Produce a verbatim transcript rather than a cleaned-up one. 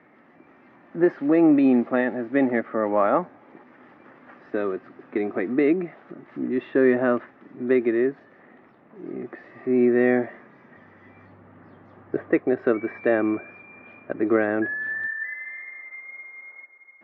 This wing bean plant has been here for a while, so it's getting quite big. Let me just show you how big it is. You can see there the thickness of the stem at the ground.